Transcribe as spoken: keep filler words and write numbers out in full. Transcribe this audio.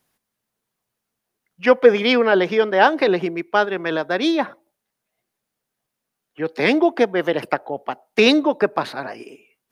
Yo pediría una legión de ángeles y mi Padre me la daría. Yo tengo que beber esta copa, tengo que pasar ahí.